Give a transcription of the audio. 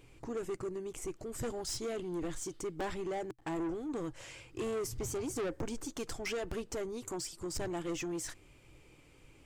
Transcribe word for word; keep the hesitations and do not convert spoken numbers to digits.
School of Economics est conférencier à l'université Bar-Ilan à Londres et spécialiste de la politique étrangère britannique en ce qui concerne la région israélienne.